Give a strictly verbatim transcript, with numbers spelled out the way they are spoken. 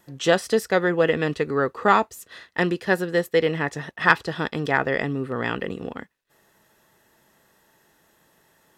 just discovered what it meant to grow crops, and because of this, they didn't have to have to hunt and gather and move around anymore.